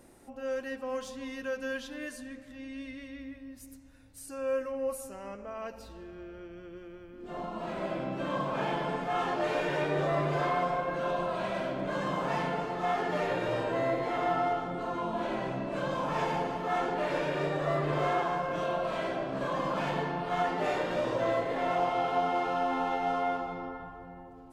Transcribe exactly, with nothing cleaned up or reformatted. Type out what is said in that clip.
De l'Évangile de Jésus-Christ, selon saint Matthieu. Noël, Noël, Alléluia, Noël, Noël, Alléluia, Noël, Noël, Alléluia, Noël, Noël, Alléluia.